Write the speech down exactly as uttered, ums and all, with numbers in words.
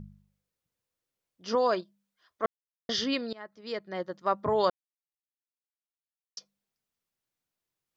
Джой, покажи мне ответ на этот вопрос.